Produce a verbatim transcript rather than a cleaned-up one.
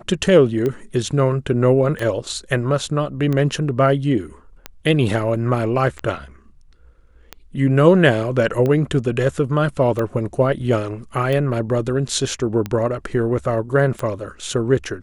to tell you is known to no one else and must not be mentioned by you, anyhow in my lifetime. You know now that owing to the death of my father when quite young, I and my brother and sister were brought up here with our grandfather, Sir Richard.